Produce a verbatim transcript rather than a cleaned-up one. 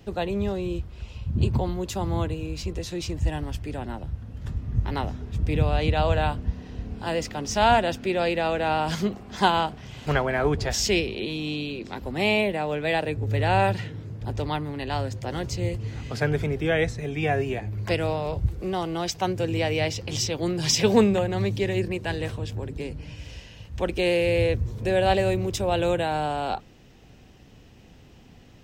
Con cariño y, y con mucho amor, y si te soy sincera no aspiro a nada, a nada. Aspiro a ir ahora a descansar, aspiro a ir ahora a... Una buena ducha. Sí, y a comer, a volver a recuperar, a tomarme un helado esta noche. O sea, en definitiva es el día a día. Pero no, no es tanto el día a día, es el segundo a segundo. No me quiero ir ni tan lejos porque, porque de verdad le doy mucho valor a...